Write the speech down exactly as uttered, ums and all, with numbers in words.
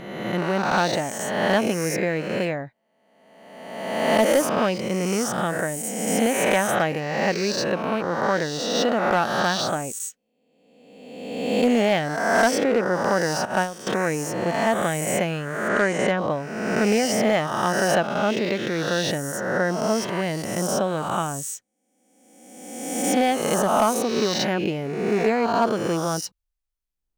and wind projects, nothing was very clear. At this point in the news conference, Smith's gaslighting had reached the point reporters should have brought flashlights. In the end, frustrated reporters filed stories with headlines saying, for example, Premier Smith offers up contradictory versions for imposed wind and solar pause. Smith is a fossil fuel champion who very publicly wants